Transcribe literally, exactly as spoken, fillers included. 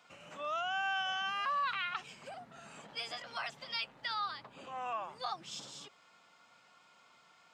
This is worse than I thought! Oh. Whoa, sh